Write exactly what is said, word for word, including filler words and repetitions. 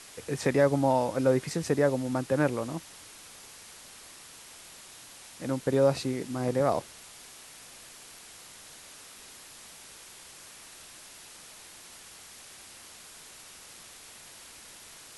eh, sería como, lo difícil sería como mantenerlo, ¿no? En un periodo así más elevado.